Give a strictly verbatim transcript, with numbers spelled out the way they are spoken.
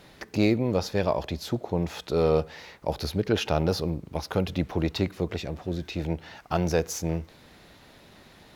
geben? Was wäre auch die Zukunft äh, auch des Mittelstandes und was könnte die Politik wirklich an positiven Ansätzen